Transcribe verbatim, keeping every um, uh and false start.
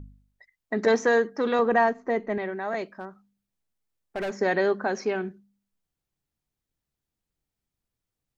Entonces tú lograste tener una beca para estudiar educación.